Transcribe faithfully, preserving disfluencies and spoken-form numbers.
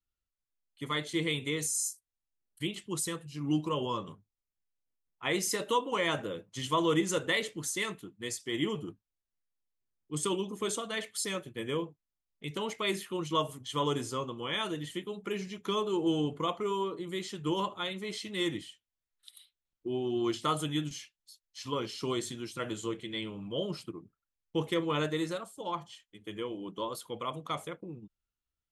que vai te render vinte por cento de lucro ao ano. Aí, se a tua moeda desvaloriza dez por cento nesse período, o seu lucro foi só dez por cento, entendeu? Então, os países que ficam desvalorizando a moeda, eles ficam prejudicando o próprio investidor a investir neles. Os Estados Unidos deslanchou e se industrializou que nem um monstro, porque a moeda deles era forte, entendeu? O dólar, você comprava um café com